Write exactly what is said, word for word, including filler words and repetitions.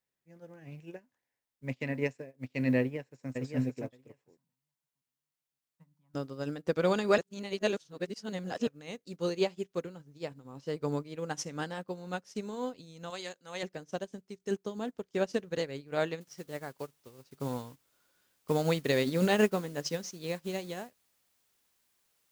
viviendo en una isla, me generaría esa, me generaría esa sensación de claustrofobia. No, totalmente. Pero bueno, igual Inarita los nuggets son en la internet y podrías ir por unos días nomás. O sea, como que ir una semana como máximo y no vaya, no vaya a alcanzar a sentirte el todo mal porque va a ser breve y probablemente se te haga corto, así como, como muy breve. Y una recomendación, si llegas a ir allá,